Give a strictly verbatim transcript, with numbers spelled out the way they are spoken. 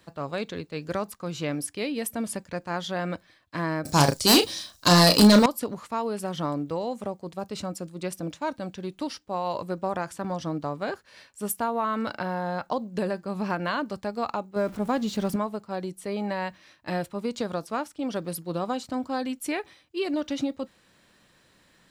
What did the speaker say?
czyli tej grodzko-ziemskiej. Jestem sekretarzem partii i na mocy uchwały zarządu w roku dwa tysiące dwudziestym czwartym, czyli tuż po wyborach samorządowych, zostałam oddelegowana do tego, aby prowadzić rozmowy koalicyjne w powiecie wrocławskim, żeby zbudować tą koalicję i jednocześnie pod